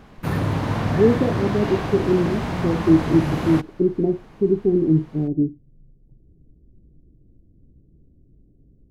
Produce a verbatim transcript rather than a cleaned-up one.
Rose arbeitete im Marktforschungsinstitut und macht Telefonumfragen.